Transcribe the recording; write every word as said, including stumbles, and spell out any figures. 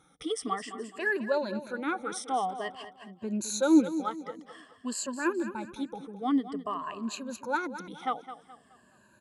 Peace Marsh was very willing, for now her stall, that had been so neglected, was surrounded by people who wanted to buy, and she was glad to be helped.